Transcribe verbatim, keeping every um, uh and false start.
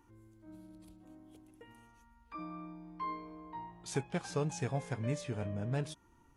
Cette personne s'est renfermée sur elle-même. Elle